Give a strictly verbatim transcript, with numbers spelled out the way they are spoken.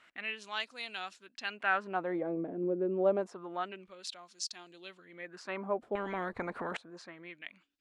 and it is likely enough that ten thousand other young men within the limits of the London Post Office town delivery made the same hopeful remark in the course of the same evening.